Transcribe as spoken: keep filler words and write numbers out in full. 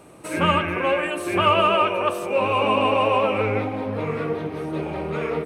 Sacro il sacro suono